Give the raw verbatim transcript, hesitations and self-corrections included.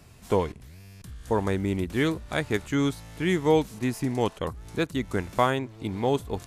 toy. For my mini drill I have choose three volt D C motor that you can find in most of